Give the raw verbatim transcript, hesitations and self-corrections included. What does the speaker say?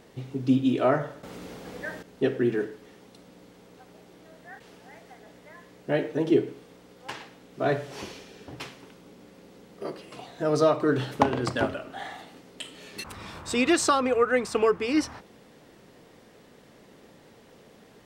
D E R. Reader? Yep, reader. Okay, reader. All right, I wrote it down. All right, thank you. Bye. Okay, that was awkward, but it is now done. So you just saw me ordering some more bees.